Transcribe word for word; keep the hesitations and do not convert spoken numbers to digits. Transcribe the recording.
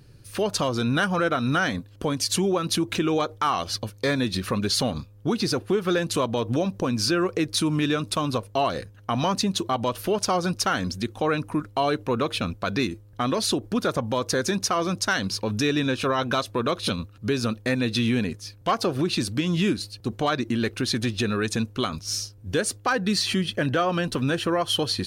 four thousand nine hundred nine point two one two kilowatt hours of energy from the sun, which is equivalent to about one point zero eight two million tons of oil, amounting to about four thousand times the current crude oil production per day, and also put at about thirteen thousand times of daily natural gas production based on energy unit, part of which is being used to power the electricity generating plants. Despite this huge endowment of natural sources